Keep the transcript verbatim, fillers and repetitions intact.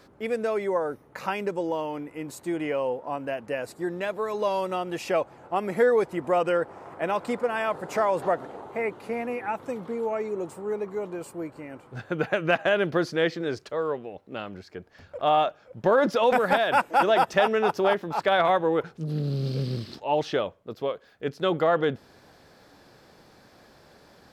Even though you are kind of alone in studio on that desk, you're never alone on the show. I'm here with you, brother, and I'll keep an eye out for Charles Barkley. Hey, Kenny, I think B Y U looks really good this weekend. that, that impersonation is terrible. No, I'm just kidding. Uh, birds overhead. You're like ten minutes away from Sky Harbor. All show. That's what. It's no garbage.